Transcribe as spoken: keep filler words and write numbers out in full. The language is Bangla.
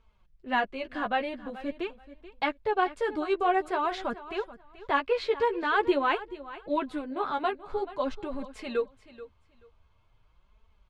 রাতের খাবারের বুফেতে একটা বাচ্চা দই বড়া চাওয়া সত্ত্বেও তাকে সেটা না দেওয়ায় ওর জন্য আমার খুব কষ্ট হচ্ছিল।